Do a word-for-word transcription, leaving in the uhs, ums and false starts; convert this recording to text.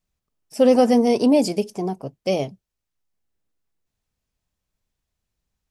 それが全然イメージできてなくって、